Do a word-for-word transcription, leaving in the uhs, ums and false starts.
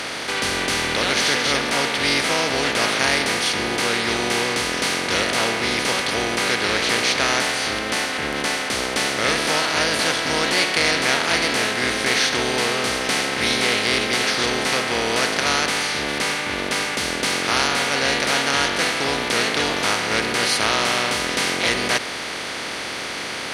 Dat is de oud wie voor wohl doch heidens jure joor. De oude wie vertrokken durch een stad. Bevor all sich Molekel mehr eigene Büffe stohl, wie je heen in Schlufe boot trat. Haarle Granate, Kumpel, du a Hünnes Haar.